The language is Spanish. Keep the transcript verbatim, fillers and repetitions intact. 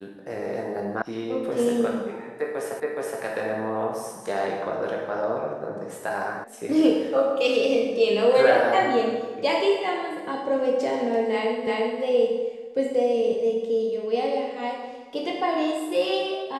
eh, en el mar. Y Ok, pues el continente, pues, pues acá tenemos ya Ecuador, Ecuador, donde está, sí, ok, entiendo. Bueno, está claro, bien. Ya que estamos aprovechando hablar, hablar de, pues de, de que yo voy a viajar, ¿qué te parece?